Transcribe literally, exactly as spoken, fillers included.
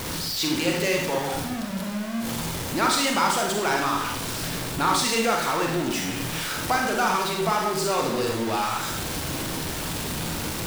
九天地波，你要事先把它算出来嘛，然后事先就要卡位布局，不然等到行情发布之后怎么维护啊？